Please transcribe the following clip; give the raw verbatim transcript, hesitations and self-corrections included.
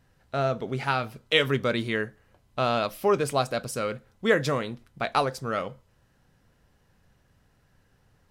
uh, but we have everybody here. Uh, for this last episode, we are joined by Alex Moreau.